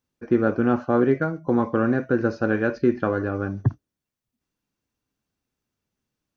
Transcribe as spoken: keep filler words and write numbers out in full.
activa d'una fàbrica com a colònia pels assalariats que hi treballaven.